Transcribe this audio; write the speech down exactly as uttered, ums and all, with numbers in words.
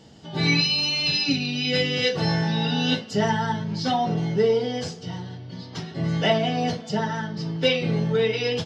Be it good times or the best times, bad times, baby.